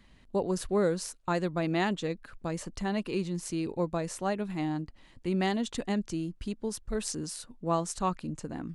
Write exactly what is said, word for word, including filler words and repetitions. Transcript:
What was worse, either by magic, by satanic agency, or by sleight of hand, they managed to empty people's purses whilst talking to them.